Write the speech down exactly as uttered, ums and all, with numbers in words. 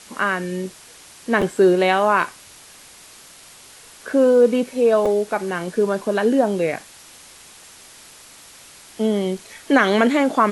อ่านหนังสือแล้วอ่ะคือดีเทลกับหนังคือมันคนละเรื่องเลยอ่ะอืมหนังมันให้ความ